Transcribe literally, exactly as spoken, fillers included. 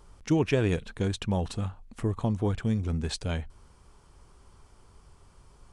George Eliot goes to Malta for a convoy to England this day.